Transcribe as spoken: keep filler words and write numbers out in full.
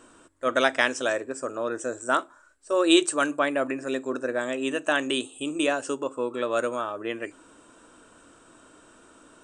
டோட்டலாக கேன்சல் ஆகிருக்கு. So no results தான். ஸோ ஈச் ஒன் பாயிண்ட் அப்படின்னு சொல்லி கொடுத்துருக்காங்க. இதை தாண்டி இந்தியா சூப்பர் ஃபோரில் வருமா அப்படின்ற